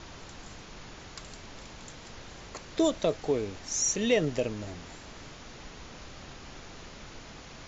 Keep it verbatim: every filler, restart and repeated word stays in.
Кто такой Слендермен?